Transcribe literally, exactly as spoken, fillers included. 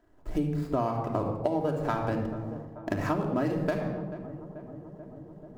take stock of all that's happened and how it might affect